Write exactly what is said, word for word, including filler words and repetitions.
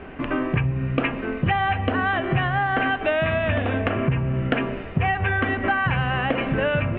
Love, I love her. Everybody loves